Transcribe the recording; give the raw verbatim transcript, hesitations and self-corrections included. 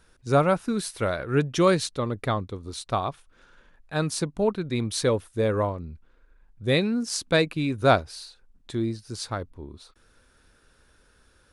Zarathustra rejoiced on account of the staff, and supported himself thereon. Then spake he thus to his disciples.